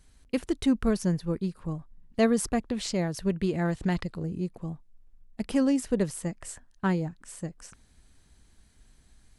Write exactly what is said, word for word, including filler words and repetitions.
If the two persons were equal, their respective shares would be arithmetically equal. Achilles would have six, Ajax six.